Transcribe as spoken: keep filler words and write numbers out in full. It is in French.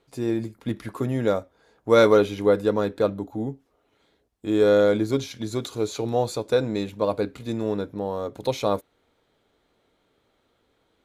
C'est les, les plus connus là. Ouais, voilà, j'ai joué à Diamant et Perle beaucoup. Et euh, les autres, je- les autres, euh, sûrement certaines, mais je me rappelle plus des noms honnêtement. Euh, pourtant, je suis un